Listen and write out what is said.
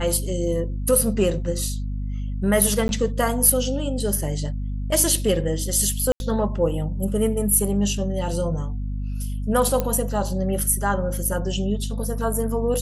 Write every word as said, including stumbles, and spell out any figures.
eh, trouxe-me perdas, mas os ganhos que eu tenho são genuínos, ou seja, estas perdas, estas pessoas que não me apoiam, independentemente de serem meus familiares ou não, não estão concentrados na minha felicidade ou na felicidade dos miúdos, estão concentrados em valores